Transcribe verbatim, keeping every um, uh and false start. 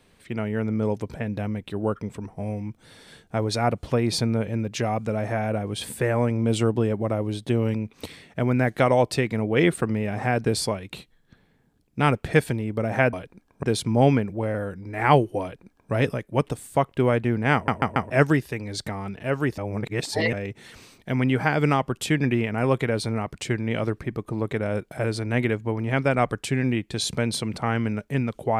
you know, you're in the middle of a pandemic, you're working from home. I was out of place in the in the job that I had. I was failing miserably at what I was doing. And when that got all taken away from me, I had this, like, not epiphany, but I had this moment where, now what? Right? Like, what the fuck do I do now? Everything is gone. Everything I want to get to. And when you have an opportunity, and I look at it as an opportunity, other people could look at it as a negative, but when you have that opportunity to spend some time in in the quiet,